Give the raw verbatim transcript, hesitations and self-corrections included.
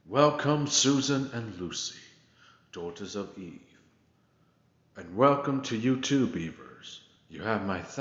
Welcome, Susan and Lucy, daughters of Eve. And welcome to you too, Beavers. You have my thanks.